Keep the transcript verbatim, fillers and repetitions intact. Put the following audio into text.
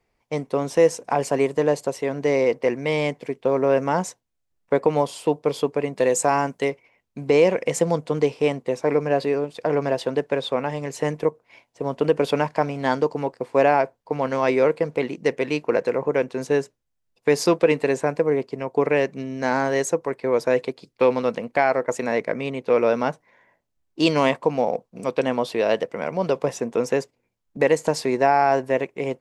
Entonces, al salir de la estación de, del metro y todo lo demás, fue como súper, súper interesante ver ese montón de gente, esa aglomeración, aglomeración de personas en el centro, ese montón de personas caminando como que fuera como Nueva York en peli- de película, te lo juro. Entonces, fue súper interesante porque aquí no ocurre nada de eso, porque vos sabes que aquí todo el mundo anda en carro, casi nadie camina y todo lo demás. Y no es como, no tenemos ciudades de primer mundo, pues entonces ver esta ciudad, ver eh,